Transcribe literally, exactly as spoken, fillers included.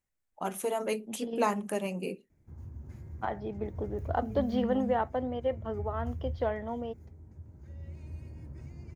और फिर हम एक ट्रिप जी प्लान करेंगे। हाँ जी, बिल्कुल बिल्कुल। अब तो जीवन हम्म, व्यापन मेरे भगवान के चरणों में